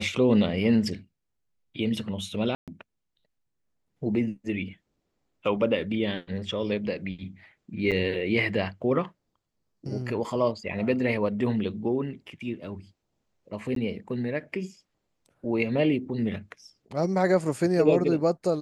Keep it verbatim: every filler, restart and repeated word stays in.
برشلونة ينزل يمسك نص ملعب وبدري، أو بدأ بيه يعني إن شاء الله يبدأ بيه، ي- يهدى كورة وك- مم. وخلاص. يعني بدري هيوديهم للجون كتير قوي. رافينيا يكون مركز ويامال يكون مركز. اهم حاجه في رافينيا كده برضو كده. يبطل